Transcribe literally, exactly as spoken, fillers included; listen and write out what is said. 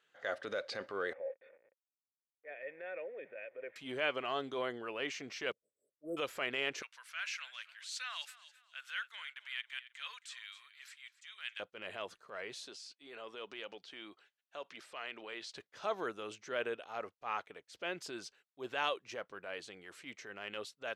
after that temporary halt. Yeah, and not only that, but if you have an ongoing relationship with a financial professional like yourself, uh, they're going to be a good go-to if you do end up in a health crisis. You know, they'll be able to help you find ways to cover those dreaded out-of-pocket expenses without jeopardizing your future. And I know that